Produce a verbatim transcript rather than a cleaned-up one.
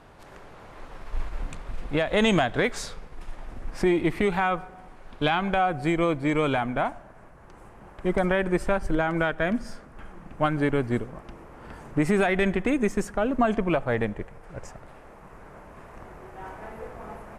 yeah, any matrix. See, if you have lambda zero zero lambda, you can write this as lambda times one zero zero one. This is identity, this is called multiple of identity. That's all.